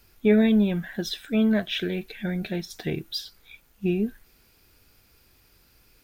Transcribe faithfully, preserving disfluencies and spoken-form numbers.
Uranium has three naturally occurring isotopes: U